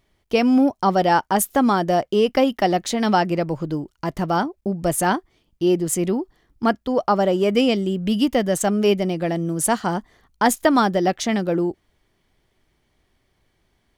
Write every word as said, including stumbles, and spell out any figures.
ಕೆಮ್ಮು ಅವರ ಅಸ್ತಮಾದ ಏಕೈಕ ಲಕ್ಷಣವಾಗಿರಬಹುದು ಅಥವಾ ಉಬ್ಬಸ, ಏದುಸಿರು ಮತ್ತು ಅವರ ಎದೆಯಲ್ಲಿ ಬಿಗಿತದ ಸಂವೇದನೆಗಳನ್ನು ಸಹ ಅಸ್ತಮಾದ ಲಕ್ಷಣಗಳು.